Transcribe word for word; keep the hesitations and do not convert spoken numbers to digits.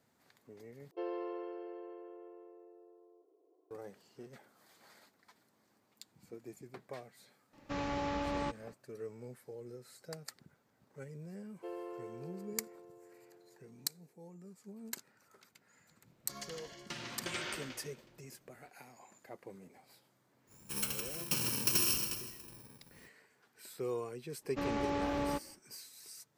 here, right here. So this is the parts. So you have to remove all the stuff right now. Remove it. Remove all those ones. So you can take this part out. A couple minutes. Alright. So I just taken the last